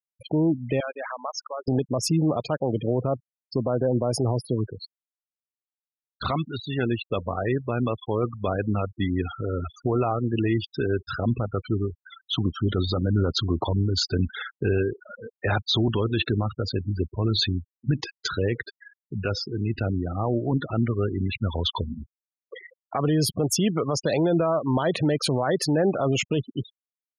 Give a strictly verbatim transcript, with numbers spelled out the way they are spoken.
der der Hamas quasi mit massiven Attacken gedroht hat, sobald er im Weißen Haus zurück ist. Trump ist sicherlich dabei beim Erfolg. Biden hat die äh, Vorlagen gelegt. Äh, Trump hat dafür zugeführt, dass es am Ende dazu gekommen ist. Denn äh, er hat so deutlich gemacht, dass er diese Policy mitträgt, dass Netanyahu und andere eben nicht mehr rauskommen. Aber dieses Prinzip, was der Engländer might makes right nennt, also sprich, ich